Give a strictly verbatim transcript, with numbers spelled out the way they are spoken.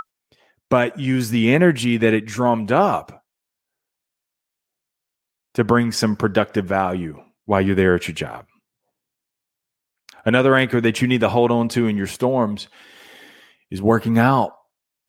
but use the energy that it drummed up to bring some productive value while you're there at your job. Another anchor that you need to hold on to in your storms is working out.